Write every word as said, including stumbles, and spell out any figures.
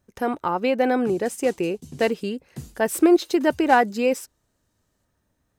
कथम् आवेदनं निरस्यते तर्हि कस्मिँश्चिदपि राज्ये